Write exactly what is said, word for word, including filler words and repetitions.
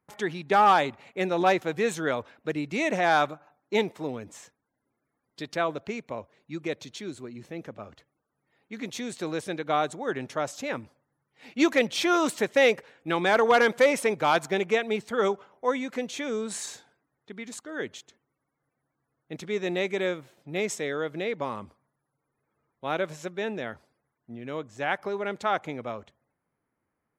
after he died in the life of Israel, but he did have influence to tell the people, you get to choose what you think about. You can choose to listen to God's word and trust him. You can choose to think, no matter what I'm facing, God's going to get me through, or you can choose to be discouraged and to be the negative naysayer of Nabal. A lot of us have been there, and you know exactly what I'm talking about.